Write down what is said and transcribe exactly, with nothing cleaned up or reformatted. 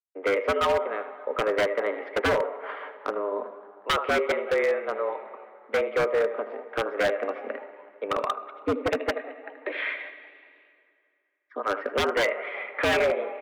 で、そんな大きなお金でやってないんですけど、あの、まあ、経験という名の勉強という感じ、感じでやってますね、今は。そうなんですよ。なんで、海外に